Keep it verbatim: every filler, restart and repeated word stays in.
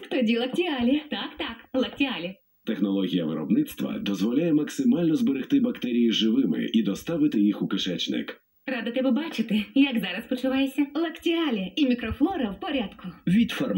Тоді Лактіалі. Так, так, Лактіалі. Технологія виробництва дозволяє максимально зберегти бактерії живими і доставити їх у кишечник. Рада тебе бачити. Як зараз почуваєшся? Лактіалі і мікрофлора в порядку. Від фармації.